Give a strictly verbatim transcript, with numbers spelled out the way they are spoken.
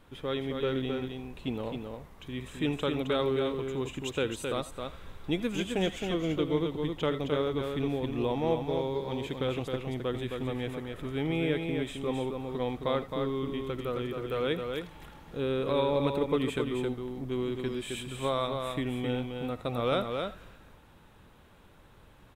Wysłali mi Berlin Kino, czyli film czarno-biały o czułości czterysta. Nigdy w życiu nie przyszło mi do głowy kupić czarno-białego filmu od Lomo, bo oni się kojarzą z takimi bardziej filmami efektowymi, jakimiś Lomo Chrome Parkour i tak dalej, i tak dalej. O Metropolisie był, były kiedyś dwa filmy na kanale.